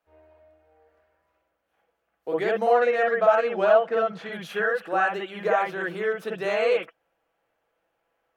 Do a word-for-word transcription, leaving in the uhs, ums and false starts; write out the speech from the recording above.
Well, good morning, everybody. Welcome to church. Glad that you guys are here today.